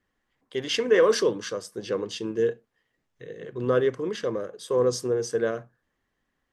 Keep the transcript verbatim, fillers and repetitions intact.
Gelişimi de yavaş olmuş aslında camın. Şimdi e, bunlar yapılmış ama sonrasında mesela